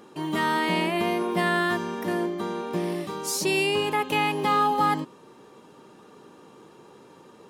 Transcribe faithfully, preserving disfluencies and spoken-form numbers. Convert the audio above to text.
나의 가끔 시다겐가